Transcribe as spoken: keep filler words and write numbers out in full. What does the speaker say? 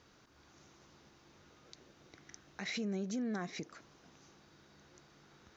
афина иди нафиг